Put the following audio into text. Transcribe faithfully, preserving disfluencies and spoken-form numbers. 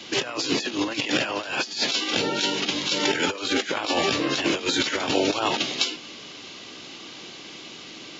thousand two Lincoln L S. There are those who travel and those who travel well.